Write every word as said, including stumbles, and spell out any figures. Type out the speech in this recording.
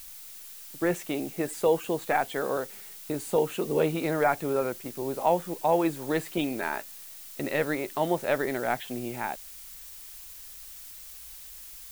risking his social stature or his social, the way he interacted with other people. He was also always risking that in every, almost every interaction he had.